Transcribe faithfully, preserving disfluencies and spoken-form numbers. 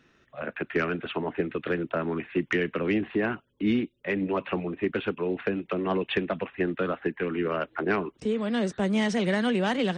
efectivamente somos ciento treinta municipios y provincias, y en nuestros municipios se produce en torno al ochenta por ciento del aceite de oliva español. Sí, bueno, España es el gran olivar y la,